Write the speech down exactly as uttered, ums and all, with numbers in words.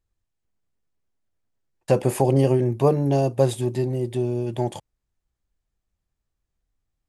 Ça peut fournir une bonne euh, base de données de, d'entreprise.